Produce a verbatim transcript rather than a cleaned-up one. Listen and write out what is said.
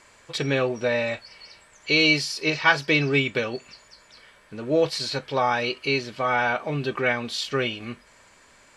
water mill there is it has been rebuilt, and the water supply is via underground stream.